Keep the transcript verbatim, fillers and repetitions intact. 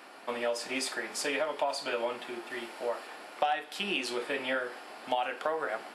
on the L C D screen. So you have a possibility of one, two, three, four, five keys within your modded program.